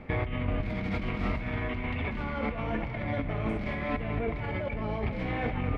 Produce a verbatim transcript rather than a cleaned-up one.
I'll run in the mouse and over by the wall where